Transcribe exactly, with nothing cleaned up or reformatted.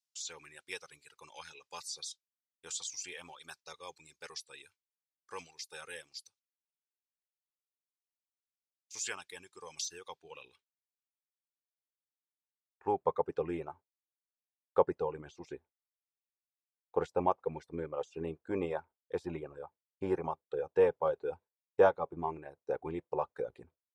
Kolosseumin ja Pietarin kirkon ohella patsas, jossa susiemo imettää kaupungin perustajia, Romulusta ja Reemusta. Susia näkee nyky-Roomassa joka puolella. Luuppa Capitolina. Kapitoolimme susi. Koristaa matkamuista myymälässä niin kyniä, esiliinoja, hiirimattoja, teepaitoja, jääkaapimagneetteja kuin lippalakkejakin.